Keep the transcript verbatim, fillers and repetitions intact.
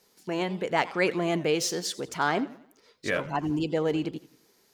land, that great land basis with time. So yeah. having the ability to be